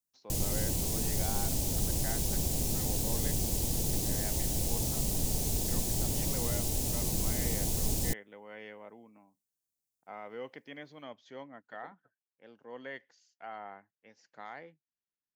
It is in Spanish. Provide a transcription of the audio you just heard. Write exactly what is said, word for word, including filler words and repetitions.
Otra vez solo llegar a la casa con un nuevo role que me vea mi esposa. Creo que también le voy a comprar uno a ella. Creo que le voy a llevar uno. Uh, veo que tienes una opción acá. El Rolex uh, Sky.